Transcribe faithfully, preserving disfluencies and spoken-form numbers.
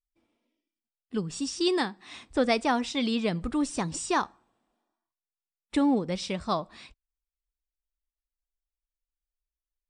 鲁西西呢，坐在教室里忍不住想笑。中午的时候，